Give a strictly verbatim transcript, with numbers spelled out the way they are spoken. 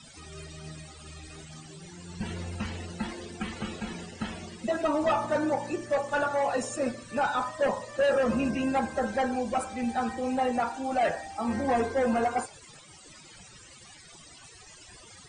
Dan mahawakan mo ito, kala ko ay safe na ako, pero hindi nagtagal mo bas din ang tunay na kulay. Ang buhay ko malakas.